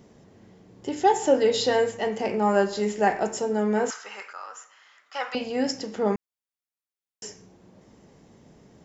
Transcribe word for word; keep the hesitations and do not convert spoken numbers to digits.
Different solutions and technologies like autonomous vehicles can be used to promote